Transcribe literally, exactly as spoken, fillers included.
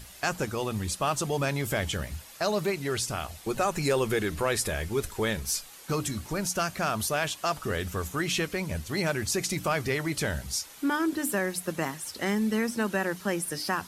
Ethical and responsible manufacturing. Elevate your style without the elevated price tag with Quince. Go to quince.com slash upgrade for free shipping and three sixty-five day returns. Mom deserves the best, and there's no better place to shop